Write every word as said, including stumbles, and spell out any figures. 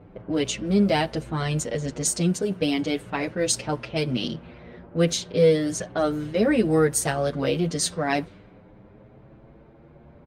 which MNDAT defines as a distinctly banded fibrous chalcedony, which is a very word salad way to describe